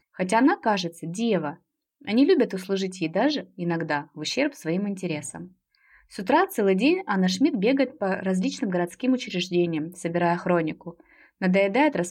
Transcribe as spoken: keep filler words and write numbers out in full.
Хотя она, кажется, дева. Они любят услужить ей даже, иногда, в ущерб своим интересам. С утра целый день Анна Шмидт бегает по различным городским учреждениям, собирая хронику. Надоедает